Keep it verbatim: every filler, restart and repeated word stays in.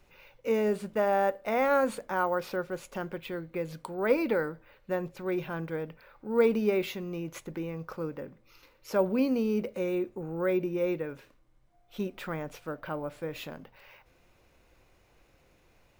is that as our surface temperature gets greater than three hundred, radiation needs to be included. So we need a radiative heat transfer coefficient.